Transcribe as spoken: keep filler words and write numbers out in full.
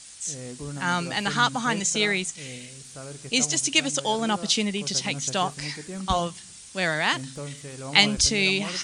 Um, and the heart behind the series is just to give us all an opportunity to take stock of where we're at and to